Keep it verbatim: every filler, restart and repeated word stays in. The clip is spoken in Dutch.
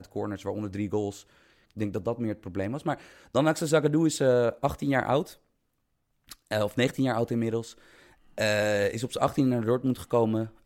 corners, waaronder drie goals. Ik denk dat dat meer het probleem was. Maar dan Axel Zagadou is uh, achttien jaar oud. Uh, of negentien jaar oud inmiddels. Uh, is op zijn achttiende naar Dortmund gekomen.